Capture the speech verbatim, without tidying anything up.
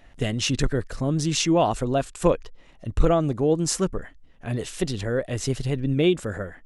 Then she took her clumsy shoe off her left foot and put on the golden slipper, and it fitted her as if it had been made for her.